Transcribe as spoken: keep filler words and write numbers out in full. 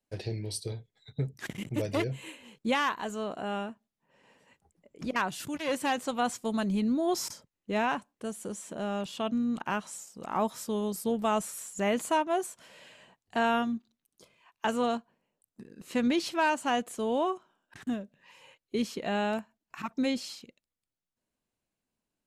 halt hin musste. Und bei dir? Ja, also äh, ja, Schule ist halt sowas, wo man hin muss. Ja, das ist äh, schon ach, auch so sowas Seltsames. Ähm, also für mich war es halt so, ich äh, habe mich